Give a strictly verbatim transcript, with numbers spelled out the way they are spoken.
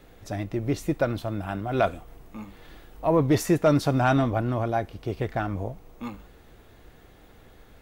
चाहिँ त्यो विस्तृत अनुसन्धानमा लाग्यौँ। अब विस्तृत अनुसन्धानमा भन्नु होला कि के के काम हो।